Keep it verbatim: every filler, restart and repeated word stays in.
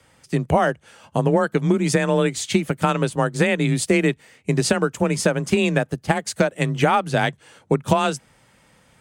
in part on the work of Moody's Analytics chief economist Mark Zandi, who stated in December twenty seventeen that the Tax Cut and Jobs Act would cause